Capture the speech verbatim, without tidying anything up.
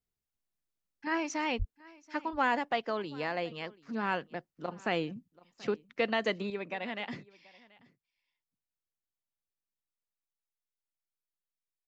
ใช่ใช่ถ้าคุณวาถ้าไปเกาหลีอะไรอย่างเงี้ยคุณวาแบบลองใส่ชุดก็น่าจะดีเหมือนกันนะคะเนี่ย